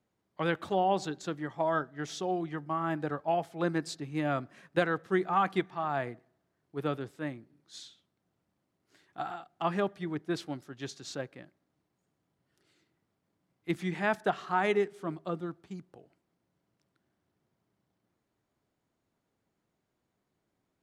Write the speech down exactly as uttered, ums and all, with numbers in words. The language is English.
Are there closets of your heart, your soul, your mind that are off limits to Him, that are preoccupied with other things? Uh, I'll help you with this one for just a second. If you have to hide it from other people,